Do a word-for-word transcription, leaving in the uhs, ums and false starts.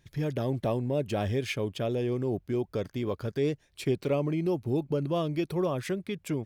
કૃપયા ડાઉનટાઉનમાં જાહેર શૌચાલયોનો ઉપયોગ કરતી વખતે છેતરામણીનો ભોગ બનવા અંગે થોડો આશંકિત છું.